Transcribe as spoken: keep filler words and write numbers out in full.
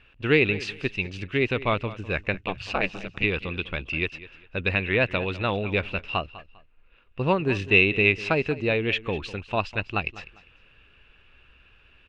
The railings fitting the greater part of the deck and top sides appeared on the twentieth, and the Henrietta was now only a flat hull. But on this day they sighted the Irish coast and Fastnet Light.